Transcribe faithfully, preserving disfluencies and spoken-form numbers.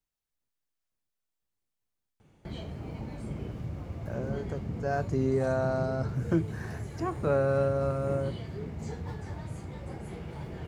Ờ, Thực ra thì ờ, chắc ờ,